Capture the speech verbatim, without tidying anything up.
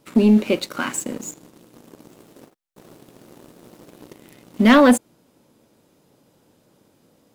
between pitch classes. Now let's